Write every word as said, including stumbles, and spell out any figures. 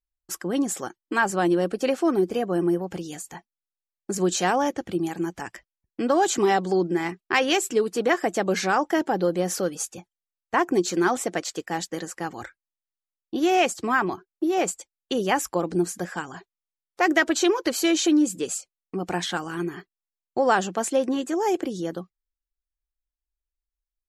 вынесла, названивая по телефону и требуя моего приезда. Звучало это примерно так. «Дочь моя блудная, а есть ли у тебя хотя бы жалкое подобие совести?» Так начинался почти каждый разговор. «Есть, мама, есть!» И я скорбно вздыхала. «Тогда почему ты все еще не здесь?» — вопрошала она. «Улажу последние дела и приеду».